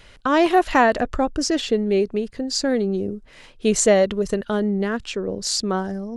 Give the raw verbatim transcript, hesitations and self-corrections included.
"I have had a proposition made me concerning you," he said with an unnatural smile.